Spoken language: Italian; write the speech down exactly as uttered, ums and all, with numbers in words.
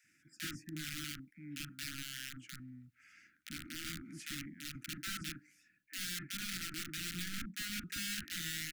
sì, sì, davvero, diciamo, sì, altre cose. Eh, però veramente